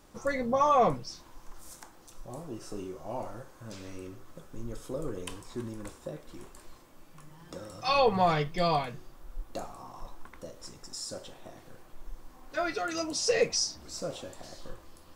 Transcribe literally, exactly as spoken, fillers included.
freaking bombs. Well, obviously you are. I mean, I mean you're floating. It shouldn't even affect you. Duh. Oh my god. Duh. That Ziggs is such a hacker. No, he's already level six. Such a hacker.